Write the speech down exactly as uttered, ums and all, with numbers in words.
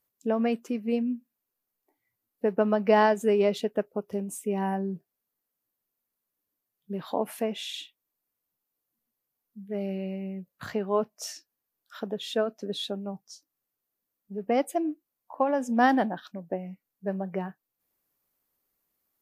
לא מיטיבים, ובמגע הזה יש את הפוטנציאל לחופש ובחירות חדשות ושונות, ובעצם כל הזמן אנחנו במגע.